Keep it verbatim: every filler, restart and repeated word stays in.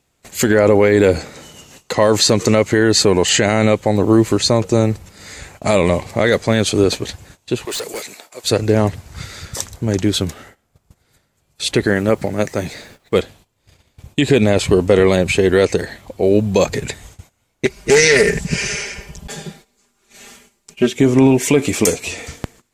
figure out a way to carve something up here so it'll shine up on the roof or something. I don't know. I got plans for this, but just wish that wasn't upside down. I might do some stickering up on that thing. But you couldn't ask for a better lampshade right there. Old bucket. Yeah. Just give it a little flicky flick.